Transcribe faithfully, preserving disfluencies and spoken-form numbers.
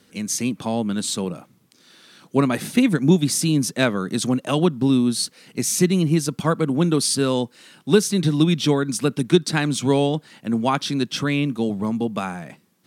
in Saint Paul, Minnesota. One of my favorite movie scenes ever is when Elwood Blues is sitting in his apartment windowsill, listening to Louis Jordan's Let the Good Times Roll and watching the train go rumble by.